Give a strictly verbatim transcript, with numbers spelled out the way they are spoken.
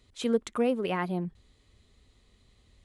She looked gravely at him.